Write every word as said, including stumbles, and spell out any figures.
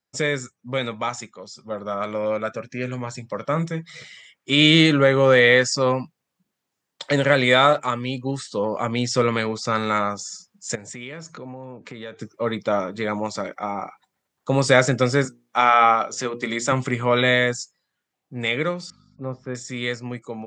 Entonces, bueno, básicos, ¿verdad? Lo- la tortilla es lo más importante. Y luego de eso, en realidad, a mi gusto, a mí solo me gustan las sencillas, como que ya te- ahorita llegamos a, a cómo se hace. Entonces, ah, se utilizan frijoles negros. No sé si es muy común.